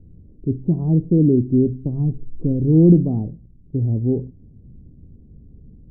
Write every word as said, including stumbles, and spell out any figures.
तो चार से लेके पाँच करोड़ बार जो है वो